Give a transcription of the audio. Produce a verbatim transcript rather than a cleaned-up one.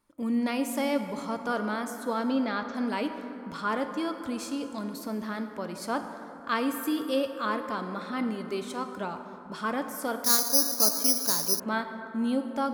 उन्नाइस सय बहत्तरमा स्वामीनाथनलाई भारतीय कृषि अनुसन्धान परिषद, आइसिएआरका महानिर्देशक र भारत सरकारको सचिवका रूपमा नियुक्त